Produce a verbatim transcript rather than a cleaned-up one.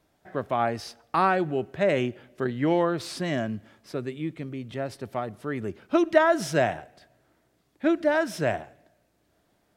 sacrifice I will pay for your sin so that you can be justified freely. Who does that? Who does that?